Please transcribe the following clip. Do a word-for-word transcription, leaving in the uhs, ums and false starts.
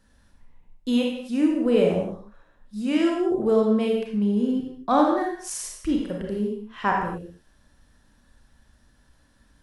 If you will, you will make me unspeakably happy.